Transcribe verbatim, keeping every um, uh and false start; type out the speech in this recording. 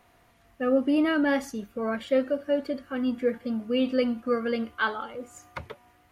There will be no mercy for our sugar-coated, honey-dripping, wheedling, grovelling allies.